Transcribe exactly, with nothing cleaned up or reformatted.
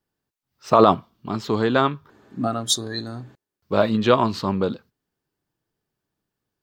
سلام، من سهیلم. منم سهیلم. و اینجا آنسامبله.